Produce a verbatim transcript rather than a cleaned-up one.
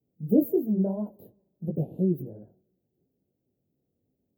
This is not the behavior